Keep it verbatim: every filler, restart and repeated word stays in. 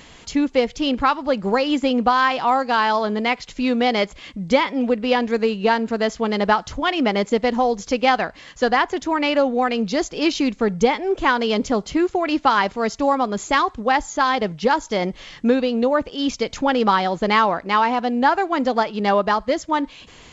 two fifteen, probably grazing by Argyle in the next few minutes. Denton would be under the gun for this one in about twenty minutes if it holds together. So that's a tornado warning just issued for Denton County until two forty-five for a storm on the southwest side of Justin, moving northeast at twenty miles an hour. Now I have another one to let you know about. This one